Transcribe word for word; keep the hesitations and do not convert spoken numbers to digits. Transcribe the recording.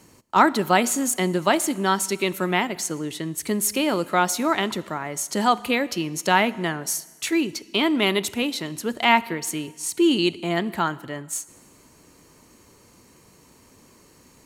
Our devices and device-agnostic informatics solutions can scale across your enterprise to help care teams diagnose, treat, and manage patients with accuracy, speed, and confidence.